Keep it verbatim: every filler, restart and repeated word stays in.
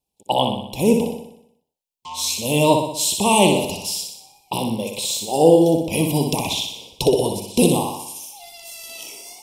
On table, snail spy at us and make slow, painful dash towards dinner.